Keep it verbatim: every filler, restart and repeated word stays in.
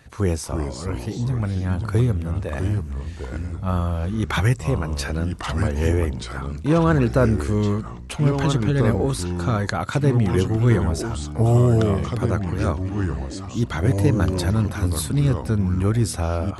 부에서 이렇게 인정받는 영화는 거의 없는데 어, 이 바베트의 만찬은 정말 예외입니다. 이 영화는 일단 그 천구백팔십팔 년에 오스카 그러니까 아카데미 외국어 영화상 받았고요. 이 바베트의 만찬은 단순히 어떤 요리사